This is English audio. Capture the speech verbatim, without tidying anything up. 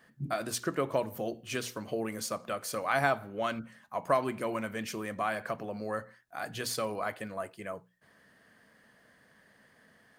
uh, this crypto called Volt just from holding a subduct. So I have one. I'll probably go in eventually and buy a couple of more uh, just so I can like, you know,